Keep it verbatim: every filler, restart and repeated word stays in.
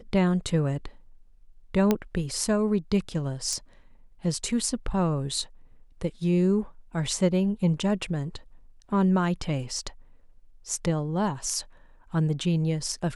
down to it, don't be so ridiculous as to suppose that you are sitting in judgment on my taste, still less on the genius of